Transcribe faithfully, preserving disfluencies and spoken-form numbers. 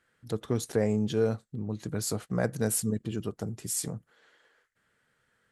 Doctor Strange, Multiverse of Madness, mi è piaciuto tantissimo.